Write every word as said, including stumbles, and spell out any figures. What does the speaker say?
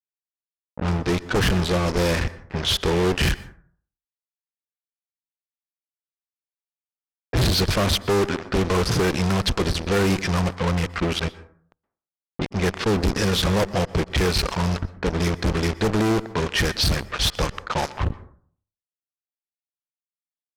And the cushions are there in storage. This is a fast boat, it do about thirty knots, but it's very economical when you're cruising. You can get full details and a lot more pictures on w w w dot boatshed cyprus dot com.